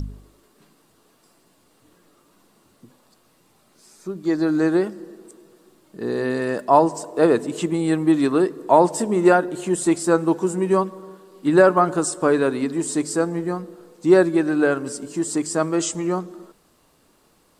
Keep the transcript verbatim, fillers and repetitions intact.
Su gelirleri e, alt, evet iki bin yirmi bir yılı altı milyar iki yüz seksen dokuz milyon, İller Bankası payları yedi yüz seksen milyon, diğer gelirlerimiz iki yüz seksen beş milyon.